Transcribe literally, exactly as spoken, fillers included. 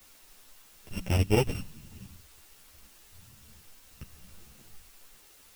Skybox